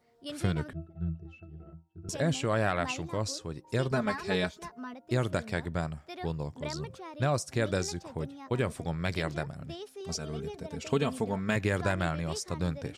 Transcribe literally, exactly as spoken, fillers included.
Főnök. Az első ajánlásunk az, hogy érdemek helyett érdekekben gondolkozzunk. Ne azt kérdezzük, hogy hogyan fogom megérdemelni az előléptetést, hogyan fogom megérdemelni azt a döntést.